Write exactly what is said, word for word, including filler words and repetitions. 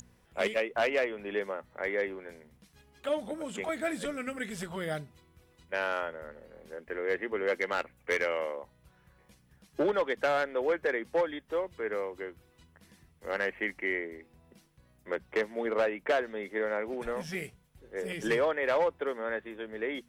Ahí, ahí, ahí hay un dilema, ahí hay un... ¿Cómo, cómo, ¿Cuáles son los nombres que se juegan? No, no, no, no, te lo voy a decir porque lo voy a quemar, pero... Uno que está dando vuelta era Hipólito, pero que me van a decir que, que es muy radical, me dijeron algunos. Sí, eh, sí, León sí. Era otro, me van a decir soy mileísta.